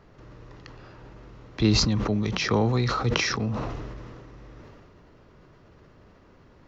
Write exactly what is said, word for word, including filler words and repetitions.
песня пугачевой хочу